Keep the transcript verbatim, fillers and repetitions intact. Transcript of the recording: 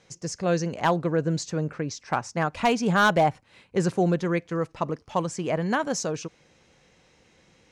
disclosing algorithms to increase trust. Now, Katie Harbath is a former director of public policy at another social